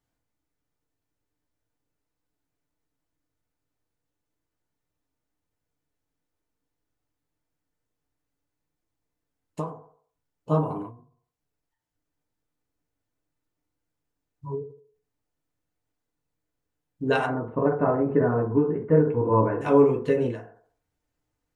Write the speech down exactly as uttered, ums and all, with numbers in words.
طبعًا، طبعًا. هو لأ، أنا اتفرّجت على يمكن على الجزء التالت والرابع، الأول والتاني لأ.